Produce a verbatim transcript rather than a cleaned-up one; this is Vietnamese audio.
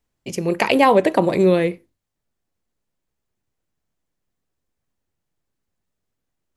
Chị chỉ muốn cãi nhau với tất cả mọi người.